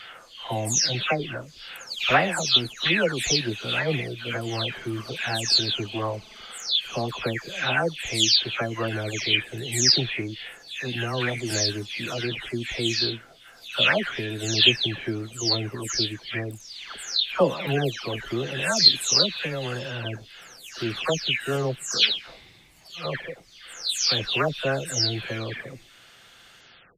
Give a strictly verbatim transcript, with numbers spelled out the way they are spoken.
home and site note. But I have those three other pages that I made that I want to add to this as well. So I'll click Add Page to Sidebar Navigation, and you can see it now recognizes the other two pages that I created in addition to the ones that were previously made. So I'm going to go through and add these. So let's say I want to add the reflective journal first. Okay. So I select that and then say OK.